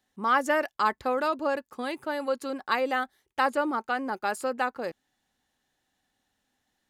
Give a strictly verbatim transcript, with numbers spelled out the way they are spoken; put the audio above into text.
माजर आठवडो भर खंय खंय वचून आयलां ताचो म्हाका नकासो दाखय